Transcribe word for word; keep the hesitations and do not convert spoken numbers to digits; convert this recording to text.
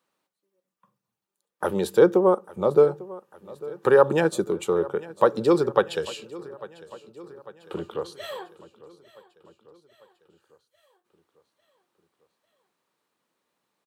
А вместо этого надо приобнять этого человека и делать это почаще. Прекрасно.